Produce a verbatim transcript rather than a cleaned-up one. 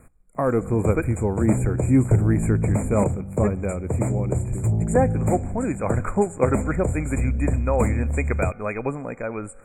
articles that but, people research. You could research yourself and find out if you wanted to. Exactly. The whole point of these articles are to bring up things that you didn't know or you didn't think about. Like, it wasn't like I was